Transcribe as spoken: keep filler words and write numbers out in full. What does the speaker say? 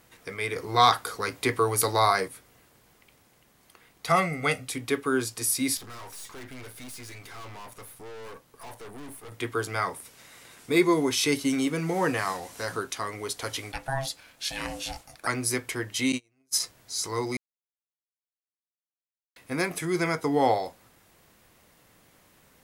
that made it lock like Dipper was alive. Tongue went to Dipper's deceased mouth, scraping the feces and cum off the floor, off the roof of Dipper's mouth. Mabel was shaking even more now that her tongue was touching Dipper's. She unzipped her jeans slowly and then threw them at the wall.